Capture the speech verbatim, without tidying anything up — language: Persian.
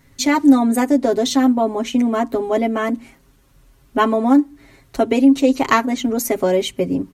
شب نامزد داداشم با ماشین اومد دنبال من و مامان تا بریم کیک عقدشون رو سفارش بدیم.